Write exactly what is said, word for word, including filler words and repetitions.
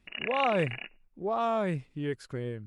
"Why? Why?" he exclaimed.